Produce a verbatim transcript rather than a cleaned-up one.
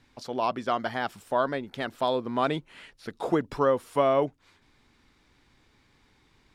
Also lobbies on behalf of pharma, and you can't follow the money. It's the quid pro quo.